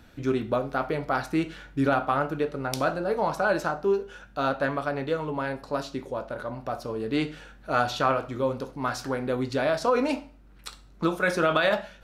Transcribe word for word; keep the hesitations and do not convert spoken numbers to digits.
tujuh rebound, tapi yang pasti di lapangan tuh dia tenang banget. Dan tadi kalau nggak salah ada satu uh, tembakannya dia yang lumayan clutch di kuarter keempat. So jadi uh, shout out juga untuk Mas Wenda Wijaya. So ini Louvre Surabaya